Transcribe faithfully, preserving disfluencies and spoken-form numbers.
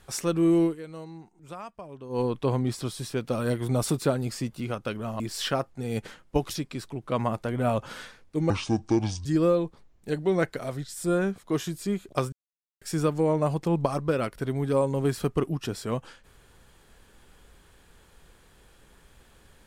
Sleduju jenom zápal do toho mistrovství světa, jak na sociálních sítích a tak dále. Z šatny, pokřiky s klukama a tak dále. To máš sdílel, jak byl na kávičce v Košicích a jak si zavolal na hotel Barbera, který mu dělal nový sveper účes, jo.